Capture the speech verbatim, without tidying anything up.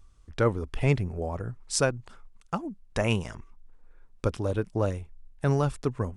looked over the painting water, said, "Oh, damn," but let it lay and left the room.